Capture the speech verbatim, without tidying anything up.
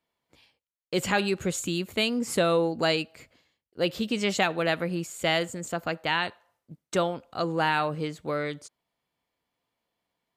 it's how you perceive things. So like, like he could just shout whatever he says and stuff like that. Don't allow his words